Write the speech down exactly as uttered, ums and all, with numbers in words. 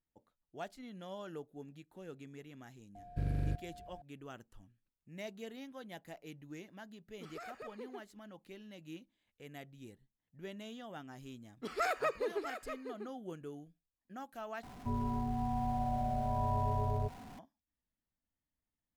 Wachni noolo kuomgi koyo gi mirima ahinya, nikech ok gidwar tho. Ne giringo nyaka e dwe ma gipenje kapo ni wach manokelnegi en adier. Dwe ne iye owang' ahinya. Apuoyo matin no nowuondou. Noka wach